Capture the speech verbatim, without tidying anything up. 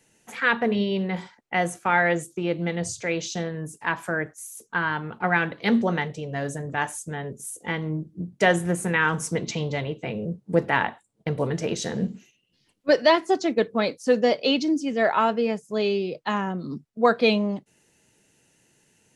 happening as far as the administration's efforts um, around implementing those investments? And does this announcement change anything with that implementation? But that's such a good point. So the agencies are obviously um, working